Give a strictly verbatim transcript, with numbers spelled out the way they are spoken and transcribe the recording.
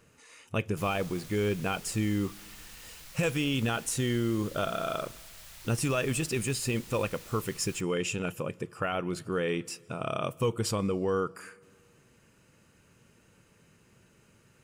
Like the vibe was good, not too heavy, not too uh, not too light. It was just it was just seemed, felt like a perfect situation. I felt like the crowd was great. Uh, focus on the work.